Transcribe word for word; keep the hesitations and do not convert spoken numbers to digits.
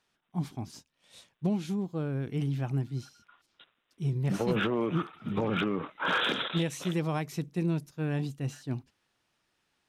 en France. Bonjour euh, Elie Varnaby. Et merci. Bonjour, bonjour. Merci d'avoir accepté notre invitation.